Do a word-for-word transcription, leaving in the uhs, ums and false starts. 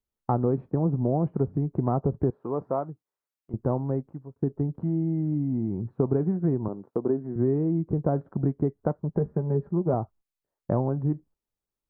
À noite tem uns monstros assim que matam as pessoas, sabe? Então meio que você tem que sobreviver, mano. Sobreviver e tentar descobrir o que é que tá acontecendo nesse lugar. É onde